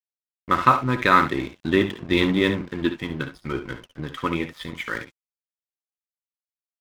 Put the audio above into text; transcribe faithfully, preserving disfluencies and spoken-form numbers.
Mahatma Gandhi led the Indian independence movement in the twentieth century.